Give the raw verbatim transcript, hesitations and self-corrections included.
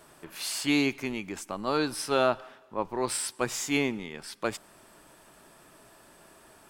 всей книги становится вопрос спасения, спасения.